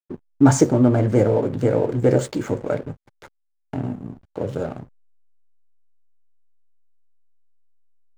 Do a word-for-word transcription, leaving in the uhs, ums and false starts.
Ma secondo me il vero il vero il vero schifo è quello. Mhmm, cosa